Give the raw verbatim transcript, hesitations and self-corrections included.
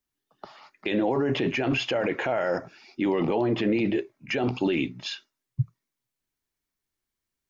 In order to jump-start a car, you are going to need jump leads.